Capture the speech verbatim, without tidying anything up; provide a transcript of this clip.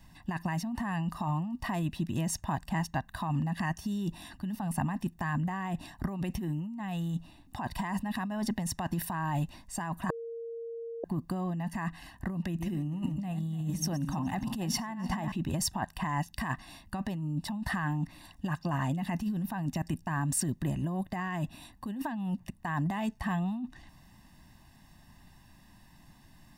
หลากหลายช่องทางของ ไทย พี บี เอส พอดแคสต์ ดอท คอม นะคะที่คุณผู้ฟังสามารถติดตามได้รวมไปถึงในพอดแคสต์นะคะไม่ว่าจะเป็น Spotify SoundCloud Google นะคะรวมไปถึงในส่วนของแอปพลิเคชัน Thai พี บี เอส Podcast ค่ะก็เป็นช่องทางหลากหลายนะคะที่คุณผู้ฟังจะติดตามสื่อเปลี่ยนโลกได้คุณผู้ฟังติดตามได้ทั้ง